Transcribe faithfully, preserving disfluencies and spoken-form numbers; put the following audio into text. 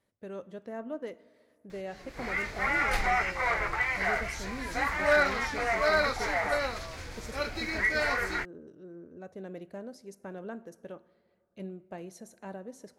Pero yo te hablo de, de hace como veinte años, cuando había gasolinas, latinoamericanos y hispanohablantes, pero en países árabes se escucha